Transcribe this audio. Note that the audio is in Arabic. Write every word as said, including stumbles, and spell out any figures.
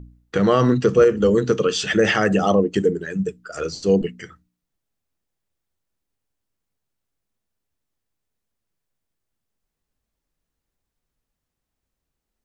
تمام. انت طيب لو انت ترشح لي حاجة عربي كده من عندك على ذوقك كده.